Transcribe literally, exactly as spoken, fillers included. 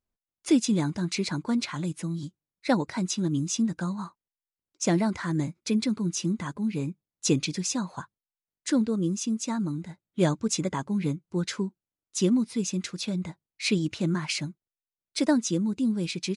最近两档职场观察类综艺让我看清了明星的高傲，想让他们真正共情打工人，简直就笑话。众多明星加盟的了不起的打工人播出，节目最先出圈的是一片骂声。这档节目定位是职